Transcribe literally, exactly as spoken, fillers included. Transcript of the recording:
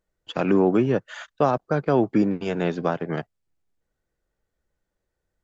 चालू हो गई है। तो आपका क्या ओपिनियन है इस बारे में?